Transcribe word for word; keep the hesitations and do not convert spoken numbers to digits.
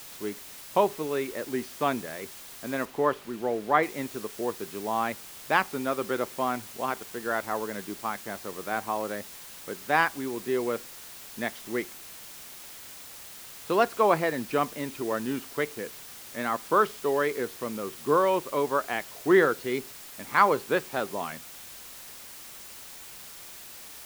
this week, hopefully at least Sunday. And then, of course, we roll right into the fourth of July. That's another bit of fun. We'll have to figure out how we're going to do podcasts over that holiday. But that we will deal with next week. So let's go ahead and jump into our news quick hits. And our first story is from those girls over at Queerty. And how is this headline?